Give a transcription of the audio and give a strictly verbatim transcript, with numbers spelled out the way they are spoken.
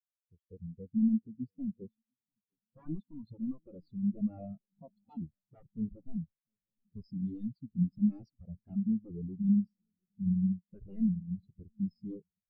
Pero en dos momentos distintos, podemos conocer una operación llamada hot-fill, cuarto y retén, que si bien se utiliza más para cambios de volúmenes en un terreno, en una superficie